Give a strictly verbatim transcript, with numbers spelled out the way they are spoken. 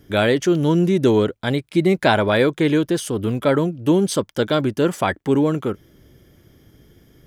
गाळेच्यो नोंदी दवर आनी कितें कारवायो केल्यो तें सोदून काडूंक दोन सप्तकां भितर फाटपुरवण कर.